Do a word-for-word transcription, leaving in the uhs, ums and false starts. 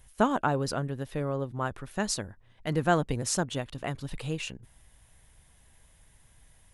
thought I was under the ferule of my professor and developing a subject of amplification.